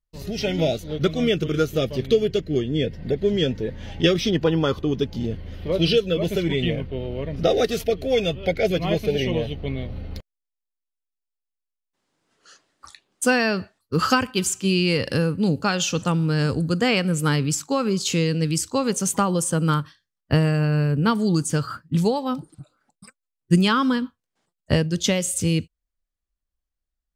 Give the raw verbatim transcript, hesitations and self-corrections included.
Слушаем вас. Документы предоставьте. Кто вы такой? Нет, документы. Я вообще не понимаю, кто вы такие. Служебное удостоверение. Давайте спокойно показывать удостоверение. Це харківські, ну, кажуть, що там УБД, я не знаю, військові чи не військові. Це сталося на, на вулицях Львова днями до честі